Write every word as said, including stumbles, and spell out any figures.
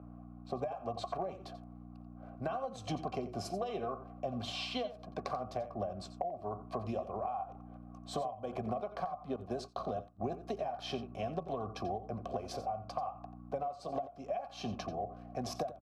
So that looks great. Now let's duplicate this later and shift the contact lens over for the other eye. So I'll make another copy of this clip with the action and the blur tool and place it on top. Then I'll select the action tool and step